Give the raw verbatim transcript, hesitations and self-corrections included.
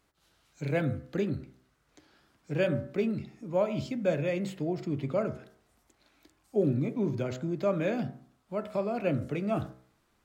Rempling. Rempling var ikke bare en stor stutekalv. Unge uvdalsguta med ble kalla remplinga.